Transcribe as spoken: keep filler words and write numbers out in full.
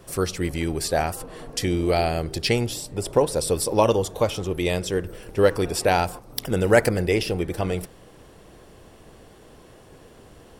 first review with staff to um, to change this process. So a lot of those questions will be answered directly to staff, and then the recommendation will be coming